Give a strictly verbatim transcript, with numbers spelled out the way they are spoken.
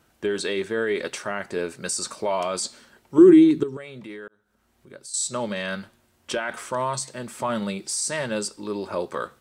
There's a very attractive Missus Claus, Rudy the reindeer, we got Snowman, Jack Frost, and finally Santa's little helper.